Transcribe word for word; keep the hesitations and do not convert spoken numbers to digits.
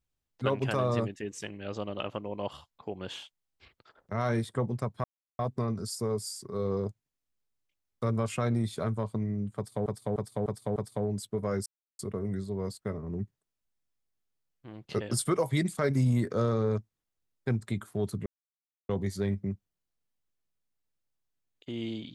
Ich Dann glaube, kein unter, Intimitätsding mehr, sondern einfach nur noch komisch. ja, ich glaube, unter Partnern ist das äh, dann wahrscheinlich einfach ein Vertrau Vertrau Vertrau Vertrau Vertrauensbeweis oder irgendwie sowas, keine Ahnung. Äh, Okay. Es wird auf jeden Fall die äh, Fremdgehquote, glaube ich, senken. I-